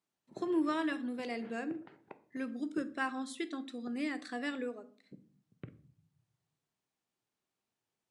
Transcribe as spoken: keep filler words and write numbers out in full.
Pour promouvoir leur nouvel album, le groupe part ensuite en tournée à travers l'Europe.